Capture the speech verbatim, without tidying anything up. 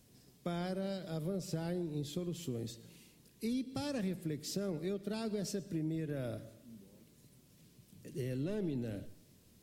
para avançar em, em soluções. E para reflexão, eu trago essa primeira é, lâmina